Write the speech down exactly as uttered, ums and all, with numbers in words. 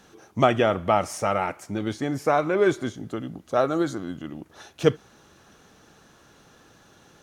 مگر بر سرت نوشته، یعنی سرنوشتش اینطوری بود، سرنوشتش اینجوری بود که